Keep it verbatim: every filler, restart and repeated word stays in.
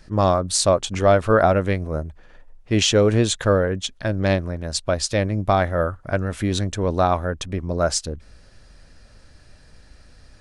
Mobs sought to drive her out of England. He showed his courage and manliness by standing by her and refusing to allow her to be molested.